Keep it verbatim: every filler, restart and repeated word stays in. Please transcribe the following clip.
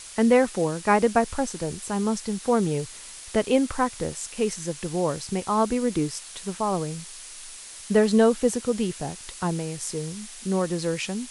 and therefore, guided by precedents, I must inform you that in practice cases of divorce may all be reduced to the following. There's no physical defect, I may assume, nor desertion,